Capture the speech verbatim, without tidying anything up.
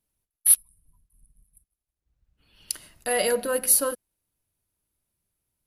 É, eu tô aqui